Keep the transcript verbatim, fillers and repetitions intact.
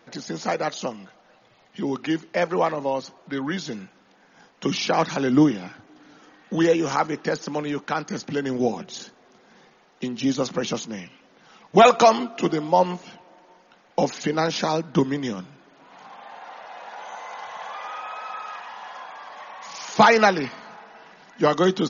It is inside that song. He will give every one of us the reason to shout hallelujah. Where you have a testimony you can't explain in words. In Jesus' precious name. Welcome to the month of financial dominion. Finally, you are going to